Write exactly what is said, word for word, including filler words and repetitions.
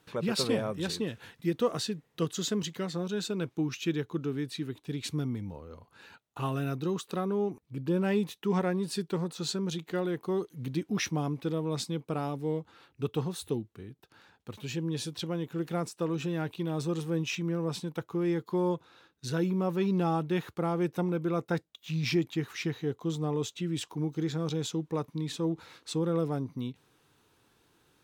Jasně, to jasně. Je to asi to, co jsem říkal, samozřejmě se nepouštět jako do věcí, ve kterých jsme mimo, jo. Ale na druhou stranu, kde najít tu hranici toho, co jsem říkal, jako kdy už mám teda vlastně právo do toho vstoupit, protože mně se třeba několikrát stalo, že nějaký názor zvenčí měl vlastně takový jako zajímavý nádech, právě tam nebyla ta tíže těch všech jako znalostí výzkumu, které samozřejmě jsou platný, jsou, jsou relevantní.